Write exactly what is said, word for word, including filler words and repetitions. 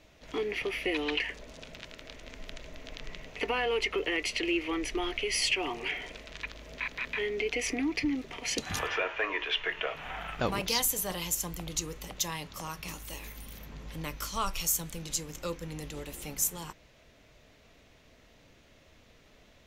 Unfulfilled. The biological urge to leave one's mark is strong. And it is not an impossible... What's that thing you just picked up? Oh, My oops. guess is that it has something to do with that giant clock out there. And that clock has something to do with opening the door to Fink's lab.